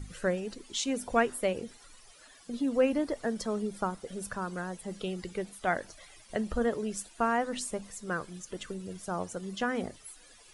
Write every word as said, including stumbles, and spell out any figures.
afraid. She is quite safe." And he waited until he thought that his comrades had gained a good start, and put at least five or six mountains between themselves and the giants.